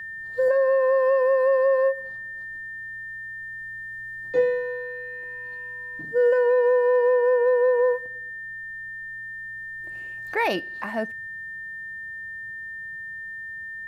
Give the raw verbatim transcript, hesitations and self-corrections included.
Great. I hope